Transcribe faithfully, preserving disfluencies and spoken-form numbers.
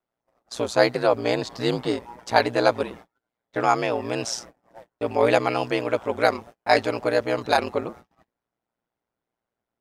society main stream की छाड़देला परी तेणु आम वुमेन्स जो महिला मान गोटे प्रोग्राम आयोजन करने प्लान कलु